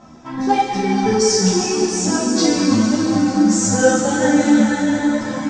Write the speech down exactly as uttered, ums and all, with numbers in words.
When the streets of Jerusalem